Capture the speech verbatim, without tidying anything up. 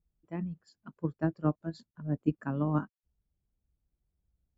britànics a portar tropes a Batticaloa.